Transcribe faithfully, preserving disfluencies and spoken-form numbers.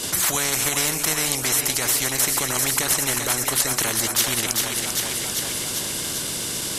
Fue gerente de investigaciones económicas en el Banco Central de Chile.